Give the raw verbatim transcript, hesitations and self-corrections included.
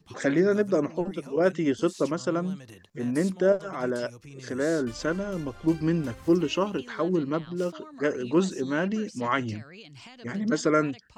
خلينا نبدأ نحط دلوقتي خطة مثلا إن أنت على خلال سنة مطلوب منك كل شهر تحول مبلغ ج- جزء مالي معين. يعني مثلا